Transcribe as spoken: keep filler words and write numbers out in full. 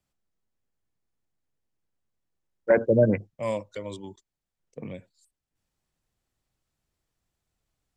بقت ثمانية. اه كده مظبوط. تمام.